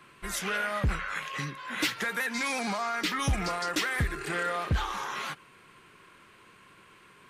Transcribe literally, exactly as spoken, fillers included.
It's real. Got that new mind, blue mind, ready to pair up.